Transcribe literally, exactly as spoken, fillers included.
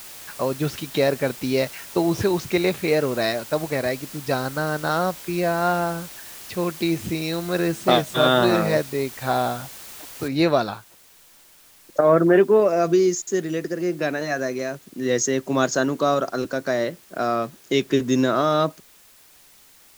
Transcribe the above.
और जो उसकी केयर करती है, तो उसे उसके लिए फेयर हो रहा है। तब वो कह रहा है कि तू जाना ना पिया, छोटी सी उम्र से सब हाँ। है देखा। तो ये वाला। और मेरे को अभी इससे रिलेट करके एक गाना याद आ गया, जैसे कुमार सानू का और अलका का है, अ, एक दिन आप